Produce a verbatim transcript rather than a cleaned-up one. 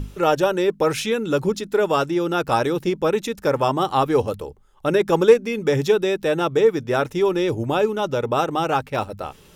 રાજાને પર્શિયન લઘુચિત્રવાદીઓના કાર્યોથી પરિચિત કરવામાં આવ્યો હતો અને કમલેદ્દીન બેહઝદે તેના બે વિદ્યાર્થીઓને હુમાયુના દરબારમાં રાખ્યા હતા.